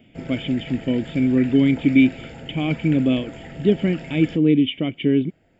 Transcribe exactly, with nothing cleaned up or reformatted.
questions from folks, and we're going to be talking about different isolated structures.